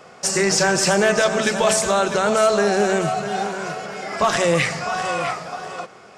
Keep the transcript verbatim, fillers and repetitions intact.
İstəyirsən sənə də bu libaslardan alım. Bax ey,